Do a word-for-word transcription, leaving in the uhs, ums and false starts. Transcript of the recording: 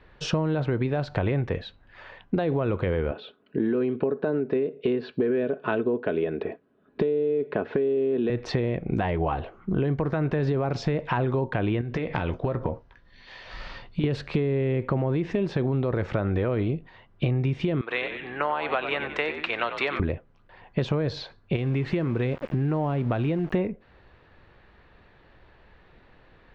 son las bebidas calientes. Da igual lo que bebas. Lo importante es beber algo caliente. Té, café, leche, da igual. Lo importante es llevarse algo caliente al cuerpo. Y es que, como dice el segundo refrán de hoy, en diciembre no hay valiente que no tiemble. Eso es, en diciembre no hay valiente